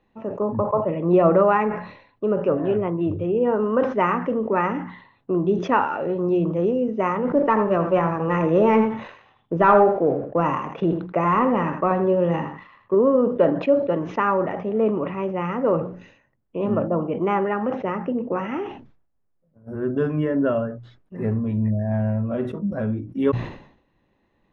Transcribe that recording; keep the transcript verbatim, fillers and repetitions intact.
phải có, có có phải là nhiều đâu anh, nhưng mà kiểu như À, là nhìn thấy ờ, mất giá kinh quá. Mình đi chợ nhìn thấy giá nó cứ tăng vèo vèo hàng ngày ấy anh, rau củ quả thịt cá là coi như là cứ tuần trước tuần sau đã thấy lên một hai giá rồi. Thế em bảo ừ. đồng Việt Nam đang mất giá kinh quá ấy. Ừ, đương nhiên rồi, tiền mình à, nói chung là bị yêu